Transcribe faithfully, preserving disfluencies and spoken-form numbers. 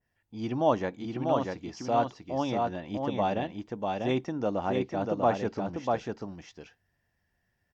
yirmi Ocak iki bin on sekiz saat on yediden itibaren itibaren Zeytin Dalı Harekatı başlatılmıştır. başlatılmıştır.